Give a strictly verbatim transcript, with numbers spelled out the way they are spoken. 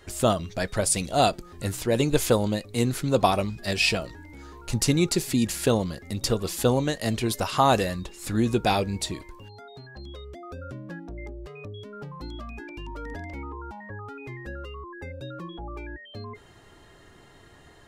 thumb by pressing up and threading the filament in from the bottom as shown. Continue to feed filament until the filament enters the hot end through the Bowden tube.